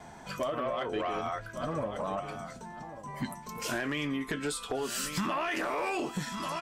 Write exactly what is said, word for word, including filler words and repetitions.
Cloud rock, rock, rock. I don't want to rock. rock. I mean, you could just hold it. My hoe!